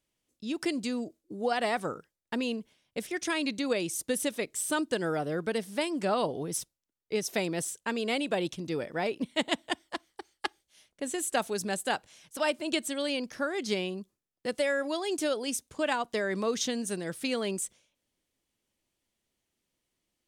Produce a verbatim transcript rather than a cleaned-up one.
you can do whatever. I mean, if you're trying to do a specific something or other, but if Van Gogh is is famous, I mean, anybody can do it, right? Because his stuff was messed up. So I think it's really encouraging that they're willing to at least put out their emotions and their feelings